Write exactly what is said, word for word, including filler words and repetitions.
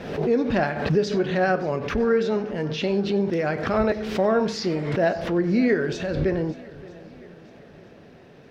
impact this would have on tourism and changing the iconic farm scene that for years has been in